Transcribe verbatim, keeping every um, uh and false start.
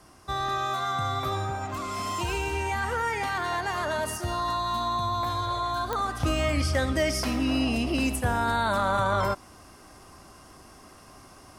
天上的西藏。